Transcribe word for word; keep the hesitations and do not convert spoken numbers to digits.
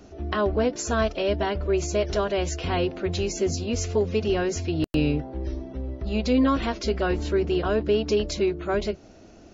Our website airbag reset dot S K produces useful videos for you. You do not have to go through the O B D two protocol.